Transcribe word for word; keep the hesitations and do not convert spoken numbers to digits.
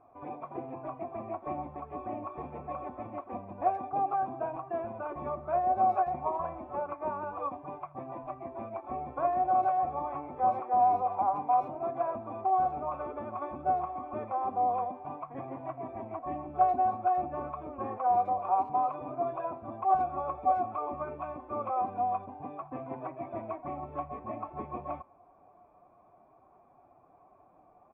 El comandante salió, pero dejó encargado, pero dejó encargado a Maduro y a su pueblo de defender su legado, de defender su legado a Maduro y a su pueblo, al pueblo venezolano.